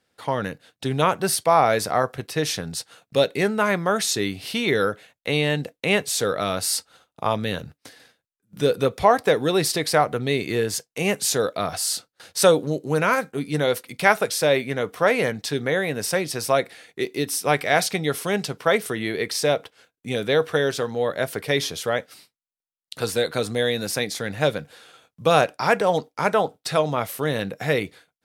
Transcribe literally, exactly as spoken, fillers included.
incarnate, do not despise our petitions, but in thy mercy hear and answer us. Amen. The the part that really sticks out to me is answer us. So when I, you know, if Catholics say, you know, praying to Mary and the saints, it's like, it's like asking your friend to pray for you, except, you know, their prayers are more efficacious, right? Because because Mary and the saints are in heaven. But I don't I don't tell my friend, hey,